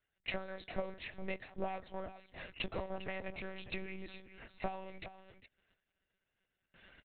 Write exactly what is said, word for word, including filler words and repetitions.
Counter's coach makes Wadsworth took over manager's duties following